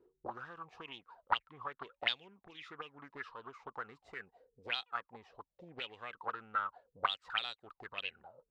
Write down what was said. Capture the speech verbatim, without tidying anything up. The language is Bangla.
উদাহরণস্বরূপ, আপনি হয়তো এমন পরিষেবাগুলিতে সদস্যতা নিচ্ছেন যা আপনি সত্যিই ব্যবহার করেন না বা ছাড়া করতে পারেন না।